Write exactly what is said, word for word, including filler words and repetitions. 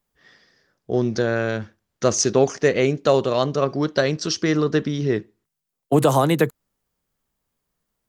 Und äh, dass sie doch den einen oder anderen guten Einzelspieler dabei haben. Oder habe ich den